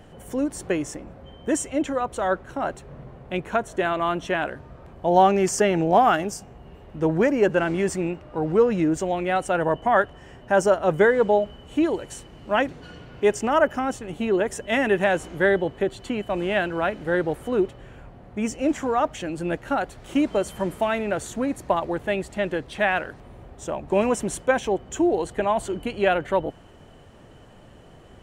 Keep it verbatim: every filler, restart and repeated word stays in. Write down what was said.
Flute spacing. This interrupts our cut and cuts down on chatter. Along these same lines, the Widia that I'm using or will use along the outside of our part has a, a variable helix, right? It's not a constant helix, and it has variable pitch teeth on the end, right? Variable flute. These interruptions in the cut keep us from finding a sweet spot where things tend to chatter. So going with some special tools can also get you out of trouble.